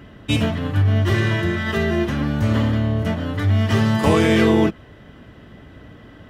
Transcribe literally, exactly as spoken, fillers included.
声を